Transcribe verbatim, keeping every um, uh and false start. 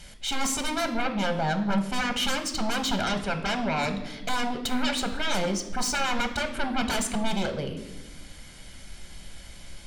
She was sitting on board near them when Theo chanced to mention Arthur Benwald, and, to her surprise, Priscilla looked up from her desk immediately.